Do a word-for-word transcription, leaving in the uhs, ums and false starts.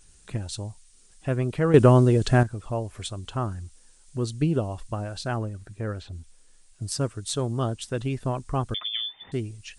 castle, having carried on the attack of Hull for some time, was beat off by a sally of the garrison, and suffered so much that he thought proper siege.